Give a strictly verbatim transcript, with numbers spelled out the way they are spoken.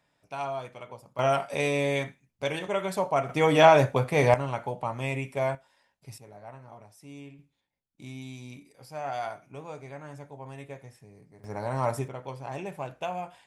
estaba y toda la cosa. Para, eh, pero yo creo que eso partió ya después que ganan la Copa América, que se la ganan a Brasil. Y, o sea, luego de que ganan esa Copa América, que se, que se la ganan a Brasil, otra cosa, a él le faltaba